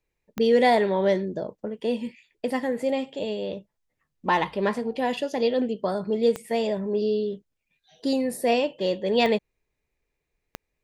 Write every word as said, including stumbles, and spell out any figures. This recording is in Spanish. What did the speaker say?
vibra del momento, porque esas canciones que, va, las que más escuchaba yo salieron tipo dos mil dieciséis, dos mil quince, que tenían